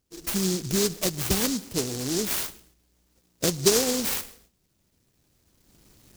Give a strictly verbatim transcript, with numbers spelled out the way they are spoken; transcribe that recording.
to give examples of those